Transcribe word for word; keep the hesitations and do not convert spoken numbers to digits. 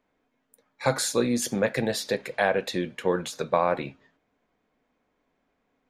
Huxley's mechanistic attitude towards the body.